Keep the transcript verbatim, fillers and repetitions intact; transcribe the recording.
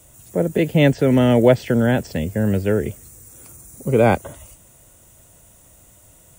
But a big, handsome uh, western rat snake here in Missouri. Look at that.